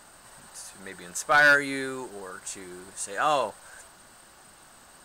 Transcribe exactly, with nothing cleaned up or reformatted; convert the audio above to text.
to maybe inspire you, or to say, oh,